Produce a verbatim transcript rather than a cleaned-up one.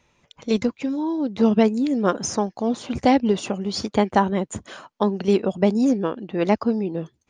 Les documents d'urbanisme sont consultables sur le site internet onglet Urbanisme de la commune.